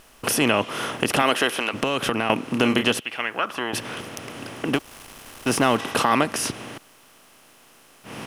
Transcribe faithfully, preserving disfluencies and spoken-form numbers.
you know, these comic strips in the books, or now them be just becoming web series. Do this now comics?